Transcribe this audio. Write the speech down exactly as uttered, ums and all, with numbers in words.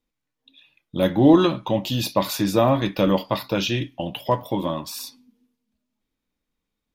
La Gaule, conquise par César, est alors partagée en trois provinces.